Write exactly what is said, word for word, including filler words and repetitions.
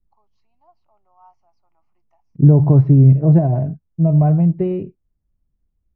¿Cocinas o lo asas o lo fritas? Lo cocino, o sea, normalmente